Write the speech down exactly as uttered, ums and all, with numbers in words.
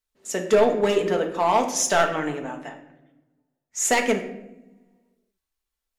So don't wait until the call to start learning about that. Second